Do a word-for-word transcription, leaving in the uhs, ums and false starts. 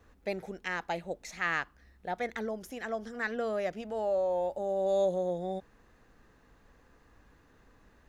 เป็นคุณอาไปหกฉากแล้วเป็นอารมณ์ซีนอารมณ์ทั้งนั้นเลยอ่ะพี่โบโอ้โห